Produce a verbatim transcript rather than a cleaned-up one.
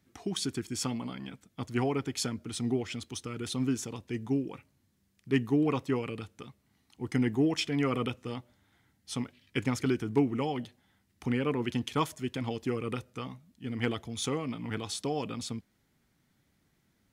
positivt i sammanhanget att vi har ett exempel som Gårdstensbostäder som visar att det går. Det går att göra detta. Och kunde Gårdsten göra detta som ett ganska litet bolag, ponera då vilken kraft vi kan ha att göra detta genom hela koncernen och hela staden som